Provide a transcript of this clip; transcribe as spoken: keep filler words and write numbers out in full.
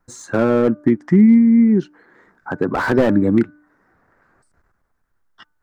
أسهل بكتير، هتبقى حاجة يعني جميلة.